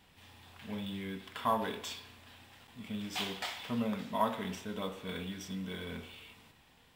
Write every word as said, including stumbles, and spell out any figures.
when you carve it, you can use a permanent marker instead of uh, using the